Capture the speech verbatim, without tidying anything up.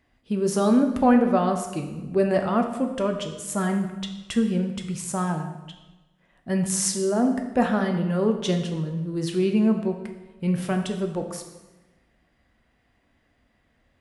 He was on the point of asking when the Artful Dodger signed to him to be silent, and slunk behind an old gentleman who was reading a book in front of a bookstall.